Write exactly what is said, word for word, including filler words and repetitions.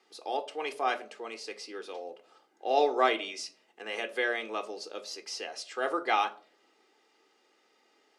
It's all twenty-five and twenty-six years old, all righties, and they had varying levels of success. Trevor Gott